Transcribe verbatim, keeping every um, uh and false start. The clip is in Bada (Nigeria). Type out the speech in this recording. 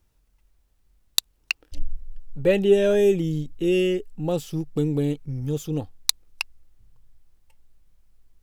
Bɛndi eli e masu kpengben nyosuno.